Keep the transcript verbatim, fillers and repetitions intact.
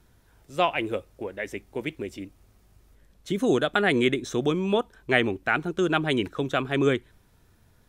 do ảnh hưởng của đại dịch cô vít mười chín. Chính phủ đã ban hành Nghị định số bốn mươi mốt ngày tám tháng tư năm hai nghìn không trăm hai mươi